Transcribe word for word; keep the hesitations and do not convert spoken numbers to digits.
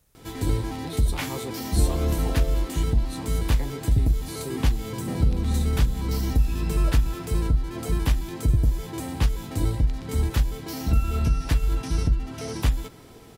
This hazard is some some chemically sealed members.